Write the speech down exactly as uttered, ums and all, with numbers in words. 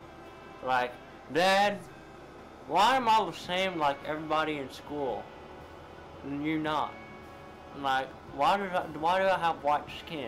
Like, Dad, why am I the same like everybody in school? And you're not. Like, why do I, why do I have white skin?